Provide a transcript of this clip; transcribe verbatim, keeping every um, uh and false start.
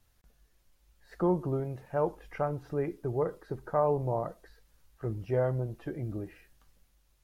Skoglund helped translate the works of Karl Marx from German to English.